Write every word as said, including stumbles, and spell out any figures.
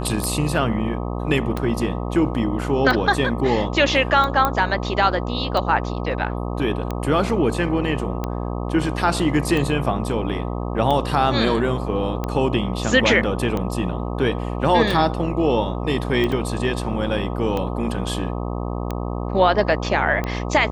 只倾向于内部推荐。就比如说我见过就是刚刚咱们提到的第一个话题，对吧？对的，主要是我见过那种就是他是一个健身房教练，然后他没有任何 coding 相关的这种技能、嗯、对，然后他通过内推就直接成为了一个工程师。我的个天儿，在